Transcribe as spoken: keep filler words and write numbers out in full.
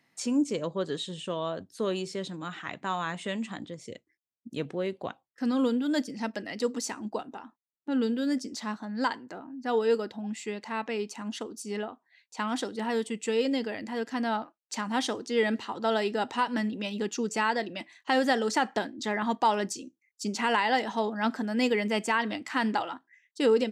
清洁或者是说做一些什么海报啊宣传这些也不会管。可能伦敦的警察本来就不想管吧，那伦敦的警察很懒的。你知道我有个同学他被抢手机了，抢了手机他就去追那个人，他就看到抢他手机的人跑到了一个 apartment 里面，一个住家的里面，他就在楼下等着，然后报了警。警察来了以后，然后可能那个人在家里面看到了，就有一点